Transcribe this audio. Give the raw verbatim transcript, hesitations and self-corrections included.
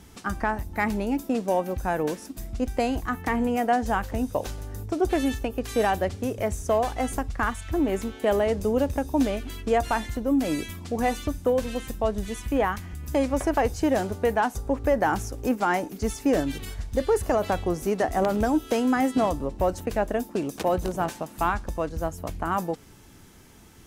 a carninha que envolve o caroço e tem a carninha da jaca em volta. Tudo que a gente tem que tirar daqui é só essa casca mesmo, que ela é dura para comer, e a parte do meio. O resto todo você pode desfiar, e aí você vai tirando pedaço por pedaço e vai desfiando. Depois que ela está cozida, ela não tem mais nódoa, pode ficar tranquilo, pode usar a sua faca, pode usar a sua tábua.